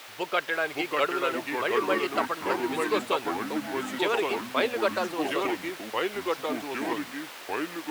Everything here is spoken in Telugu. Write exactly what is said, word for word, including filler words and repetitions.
ఉప్పు కట్టడానికి గడువులను మళ్ళీ మళ్ళీ తప్పడం విసుగొస్తోంది. చివరికి ఫైన్లు కట్టాల్సి వస్తుంది.